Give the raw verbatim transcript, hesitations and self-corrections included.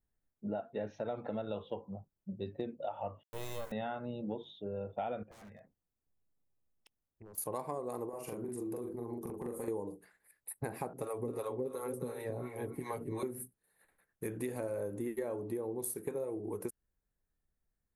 لا يا سلام، كمان لو سخنة بتبقى حرفيا يعني بص في عالم تاني يعني. أنا الصراحة لا، أنا بعشق البيتزا لدرجة إن أنا ممكن آكلها في أي وضع. حتى لو باردة، لو باردة مثلا يا عم في مايكرويف، اديها دقيقة أو دقيقة ونص كده وتسخن.